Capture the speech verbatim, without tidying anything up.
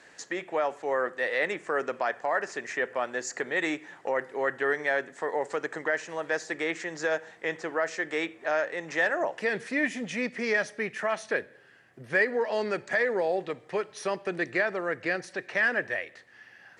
speak well for any further bipartisanship on this committee, or or during uh, for or for the congressional investigations uh, into Russiagate uh, in general. Can Fusion G P S be trusted? They were on the payroll to put something together against a candidate.